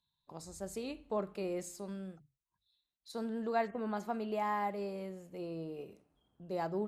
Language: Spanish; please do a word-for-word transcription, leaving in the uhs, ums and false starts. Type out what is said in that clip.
cosas así, porque son, son lugares como más familiares, de, de adultos.